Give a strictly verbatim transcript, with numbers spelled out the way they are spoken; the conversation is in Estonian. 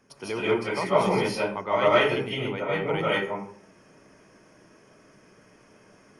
jõutakse kasvamisse, aga väited kinnitavad ümbrigrahv.